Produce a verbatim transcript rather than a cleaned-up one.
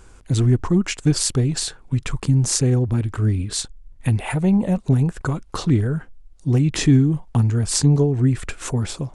As we approached this space, we took in sail by degrees, and having at length got clear, lay to under a single reefed foresail.